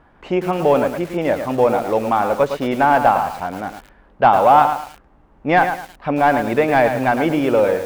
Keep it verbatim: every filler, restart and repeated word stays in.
พี่ข้างบนอ่ะพี่พี่เนี่ยข้างบนอ่ะลงมาแล้วก็ชี้หน้าด่าฉันอ่ะด่าว่าเนี่ยทำงานอย่างนี้ได้ไงทำงานไม่ดีเลย